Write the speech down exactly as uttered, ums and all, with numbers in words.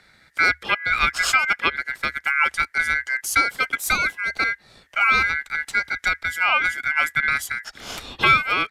the public, uh, to show the public, in fact, that isn't it so fucking safe right there. Until the death is all, as the message. However,